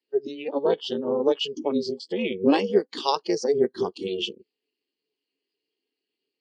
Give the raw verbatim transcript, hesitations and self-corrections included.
for the election or election twenty sixteen. When I hear caucus, I hear Caucasian.